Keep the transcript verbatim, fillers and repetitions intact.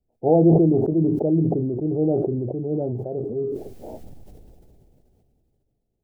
هو دخل وفضل يتكلم كلمتين هنا وكلمتين هنا ومش عارف ايه.